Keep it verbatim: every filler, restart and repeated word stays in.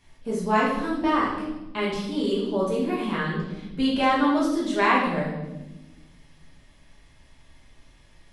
His wife hung back, and he, holding her hand, began almost to drag her.